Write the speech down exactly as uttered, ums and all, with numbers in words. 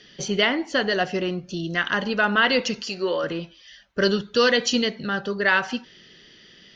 Residenza della Fiorentina arriva Mario Cecchigori, produttore cinematografico